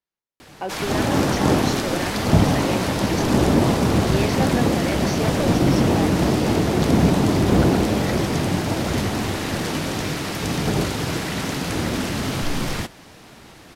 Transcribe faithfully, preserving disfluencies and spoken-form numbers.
El programa discurs sobre àmbits d'aquell artista i és la preferència dels usuaris.